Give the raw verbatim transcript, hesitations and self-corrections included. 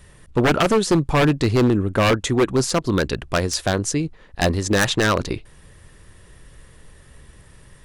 But what others imparted to him in regard to it was supplemented by his fancy and his nationality.